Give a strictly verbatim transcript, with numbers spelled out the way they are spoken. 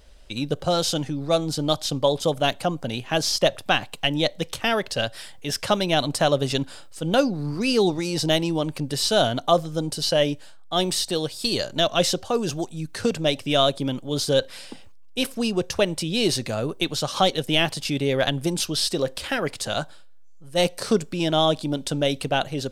The person who runs the nuts and bolts of that company has stepped back, and yet the character is coming out on television for no real reason anyone can discern other than to say, I'm still here. Now, I suppose what you could make the argument was that if we were twenty years ago, it was the height of the Attitude Era and Vince was still a character, there could be an argument to make about his